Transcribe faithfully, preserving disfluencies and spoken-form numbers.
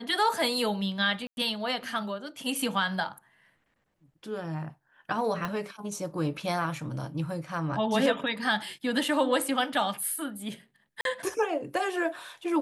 这都很有名啊。这个电影我也看过，都挺喜欢的。对，然后我还会看一些鬼片啊什么的，你会看吗？哦，我就是也会看，有的时候我喜欢找刺激。对，但是就是